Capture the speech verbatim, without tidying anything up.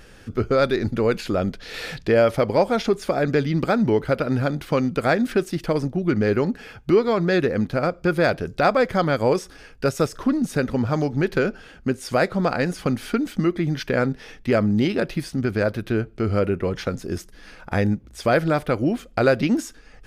Behörde in Deutschland. Der Verbraucherschutzverein Berlin-Brandenburg hat anhand von dreiundvierzigtausend Google-Meldungen Bürger- und Meldeämter bewertet. Dabei kam heraus, dass das Kundenzentrum Hamburg-Mitte mit zwei Komma eins von fünf möglichen Sternen die am negativsten bewertete Behörde Deutschlands ist. Ein zweifelhafter Ruf, allerdings